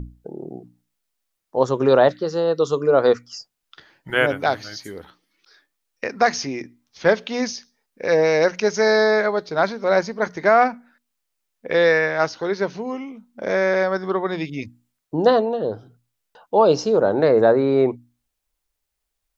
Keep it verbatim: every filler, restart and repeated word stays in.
Όσο γλύωρα έρχεσαι, τόσο γλύωρα φεύγεις. Ναι, ναι, εντάξει, ναι, σίγουρα. Ε, εντάξει, φεύγεις, ε, έρχεσαι από τσενάση, τώρα εσύ πρακτικά ε, ασχολείσαι full ε, με την προπονητική. Ναι, ναι. Όχι, σίγουρα, ναι. Δηλαδή,